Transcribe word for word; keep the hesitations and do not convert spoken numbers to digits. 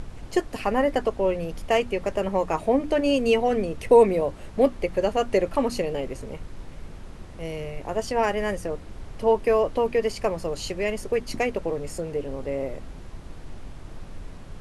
ちょっと離れたところに行きたいっていう方の方が本当に日本に興味を持ってくださってるかもしれないですね。えー、私はあれなんですよ。東京、東京でしかもそう渋谷にすごい近いところに住んでるので、